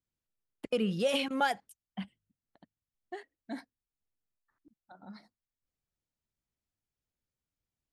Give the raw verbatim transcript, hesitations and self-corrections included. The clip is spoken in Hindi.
तेरी ये हिम्मत। हाँ।